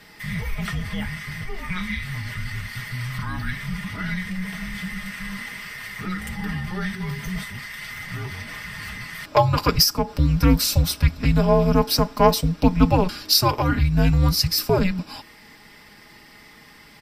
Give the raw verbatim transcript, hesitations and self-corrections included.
Yeah. Ang naka-scrap pong drug suspect ay nahaharap sa kasong paglabag sa R A nine one six five